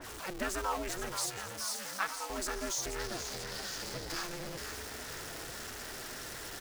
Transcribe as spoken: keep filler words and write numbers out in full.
It doesn't always make sense. I don't always understand it. But God,